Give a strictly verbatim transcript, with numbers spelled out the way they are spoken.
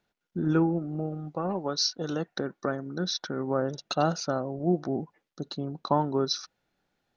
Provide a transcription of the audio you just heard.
Lumumba was elected prime minister while Kasa Vubu became Congo's first president.